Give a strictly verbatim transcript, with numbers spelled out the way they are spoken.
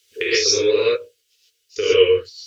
face them a lot. So